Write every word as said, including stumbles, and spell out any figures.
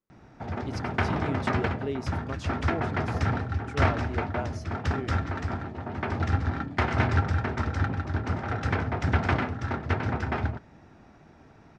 It continued to be a place of much importance throughout the Abbasid period.